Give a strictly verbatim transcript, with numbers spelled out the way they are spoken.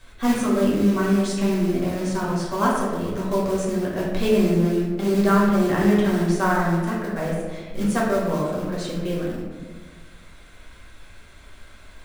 Hence a latent minor strain in Aristotle's philosophy, the hopelessness of paganism, and the dominant undertone of sorrow and sacrifice, inseparable from Christian feeling.